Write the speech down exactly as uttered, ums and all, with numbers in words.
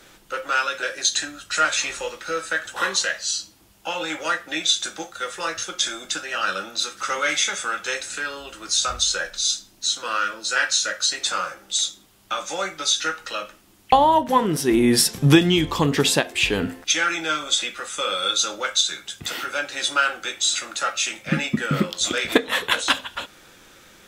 But Malaga is too trashy for the perfect princess. Ollie White needs to book a flight for two to the islands of Croatia for a date filled with sunsets, smiles at sexy times. Avoid the strip club. Are onesies the new contraception? Jerry knows he prefers a wetsuit to prevent his man bits from touching any girl's lady boobs.